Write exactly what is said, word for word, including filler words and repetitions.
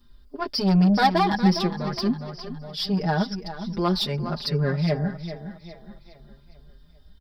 "What do you mean by that, Mister Morton?" she asked, blushing up to her hair.